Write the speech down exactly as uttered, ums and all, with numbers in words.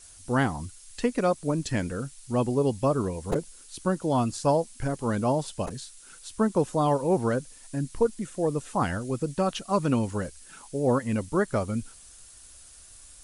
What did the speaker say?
Brown. Take it up when tender, rub a little butter over it, sprinkle on salt, pepper, and allspice, sprinkle flour over it, and put before the fire with a Dutch oven over it, or in a brick oven